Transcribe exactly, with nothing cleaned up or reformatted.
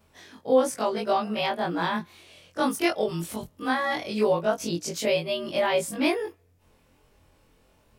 og skal i gang med denne ganske omfattende yoga teacher training-reisen min.